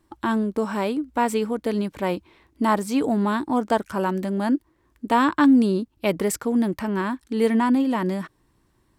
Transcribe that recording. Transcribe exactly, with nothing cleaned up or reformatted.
आं दहाय बाजै हटेलनिफ्राय नारजि अमा अर्डार खालामदोंमोन। दा आंनि एड्रेसखौ नोंथाङा लिरनानै लानो